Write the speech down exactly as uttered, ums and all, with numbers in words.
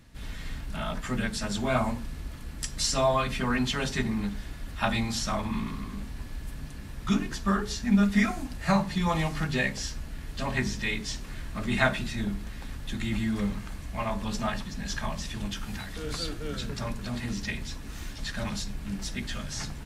uh, products as well. So if you're interested in having some good experts in the field help you on your projects, don't hesitate. I'll be happy to to give you uh, one of those nice business cards if you want to contact us. So don't, don't hesitate to come and speak to us.